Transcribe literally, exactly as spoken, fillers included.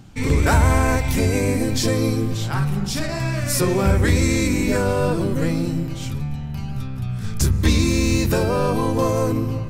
But I can't change, I can change, so I rearrange to be the one